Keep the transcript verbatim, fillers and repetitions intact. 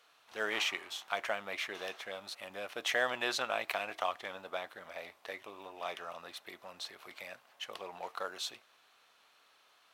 their issues. I try and make sure that trims. And if a chairman isn't, I kind of talk to him in the back room, hey, take it a little lighter on these people and see if we can't show a little more courtesy.